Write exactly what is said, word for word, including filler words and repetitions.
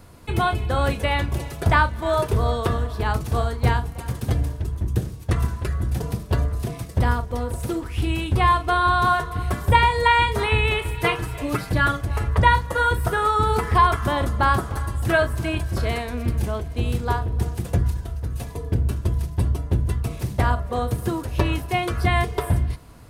Mó doidem, tá bobo, já volia. Ta bo suchý javor, zelen lístek spúšťal, ta bo suchá vrba s rozdyčem rodila. Ta bo suchý zdenčec